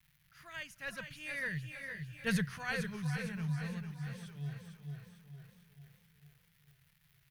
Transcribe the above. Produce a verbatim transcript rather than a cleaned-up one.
Christ has Christ appeared. Has appeared. There's a cry There's of Hosanna.